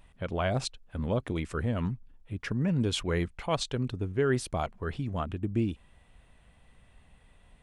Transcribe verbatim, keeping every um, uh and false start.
At last, and luckily for him, a tremendous wave tossed him to the very spot where he wanted to be.